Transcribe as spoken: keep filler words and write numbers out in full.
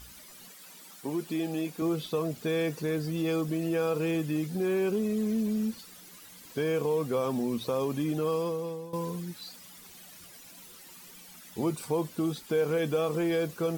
ut imicus sancte ecclesiae ubiniare digneris, te rogamus audi nos. Ut fructus terre dare et